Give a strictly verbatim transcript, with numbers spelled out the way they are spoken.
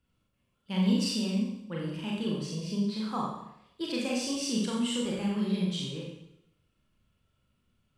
两年前，我离开第五行星之后，一直在星系中枢的单位任职。